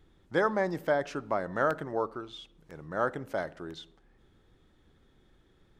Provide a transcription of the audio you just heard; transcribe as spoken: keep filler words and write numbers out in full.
They're manufactured by American workers in American factories